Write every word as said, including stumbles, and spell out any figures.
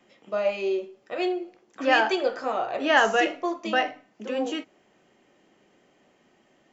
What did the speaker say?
by I mean creating yeah. a car. I mean yeah, but, simple thing. But don't you